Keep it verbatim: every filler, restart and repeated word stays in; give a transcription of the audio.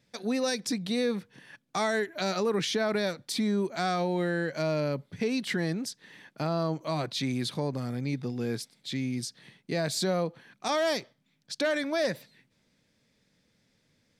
We like to give our uh, a little shout out to our uh, patrons. Um, oh, geez, hold on. I need the list. Geez. Yeah, so, all right. Starting with